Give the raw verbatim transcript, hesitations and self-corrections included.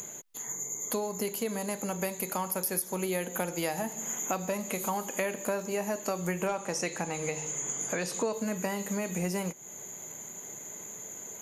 तो देखिए मैंने अपना बैंक अकाउंट सक्सेसफुली ऐड कर दिया है। अब बैंक अकाउंट ऐड कर दिया है तो अब विड्रॉ कैसे करेंगे, अब इसको अपने बैंक में भेजेंगे।